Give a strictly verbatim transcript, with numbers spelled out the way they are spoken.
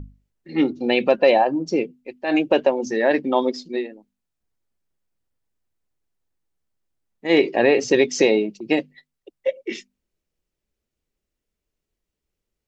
नहीं पता यार, मुझे इतना नहीं पता मुझे यार, इकोनॉमिक्स में है ना। ए, अरे सिविक्स से है ये, ठीक है।